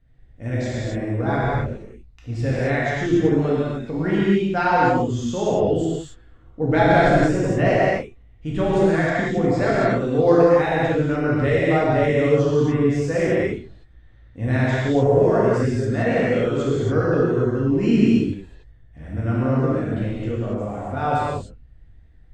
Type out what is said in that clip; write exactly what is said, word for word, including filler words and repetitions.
and expanding rapidly. He said in Acts two forty-one, three thousand souls were baptized in a single day. He told us in Acts two forty-seven that the Lord added to the number day by day those who were being saved. In Acts four four, he says that many of those who heard the word believed, and the number of the men came to about five thousand.